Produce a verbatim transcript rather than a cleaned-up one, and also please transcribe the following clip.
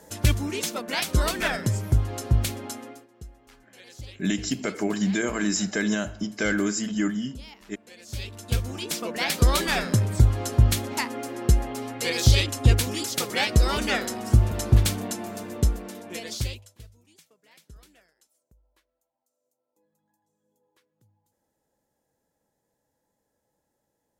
L'équipe a pour leader les Italiens Italo Zilioli et